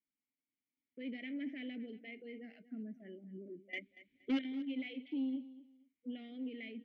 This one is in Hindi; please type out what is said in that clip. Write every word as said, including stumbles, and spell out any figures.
कोई गरम मसाला बोलता है, कोई अ, अख्खा मसाला बोलता है। लौंग, इलायची लौंग, इलायची